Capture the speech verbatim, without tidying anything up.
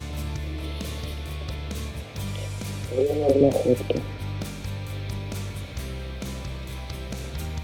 Время находки.